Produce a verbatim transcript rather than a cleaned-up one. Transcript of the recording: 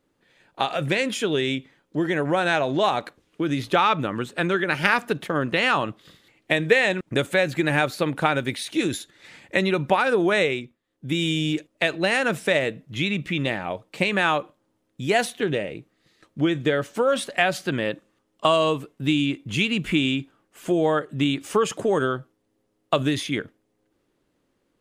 Uh, eventually, we're going to run out of luck with these job numbers, and they're going to have to turn down. And then the Fed's going to have some kind of excuse. And, you know, by the way, the Atlanta Fed, G D P Now, came out yesterday with their first estimate of the G D P for the first quarter of this year.